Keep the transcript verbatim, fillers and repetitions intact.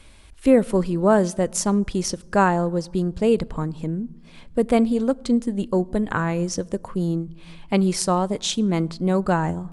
Fearful he was that some piece of guile was being played upon him, but then he looked into the open eyes of the queen, and he saw that she meant no guile.